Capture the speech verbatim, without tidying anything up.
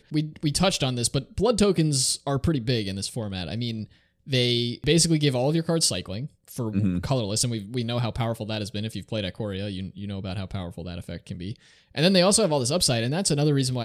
We we touched on this, but blood tokens are pretty big in this format. I mean, they basically give all of your cards cycling for mm-hmm. colorless, and we we know how powerful that has been. If you've played Ikoria, you you know about how powerful that effect can be. And then they also have all this upside, and that's another reason why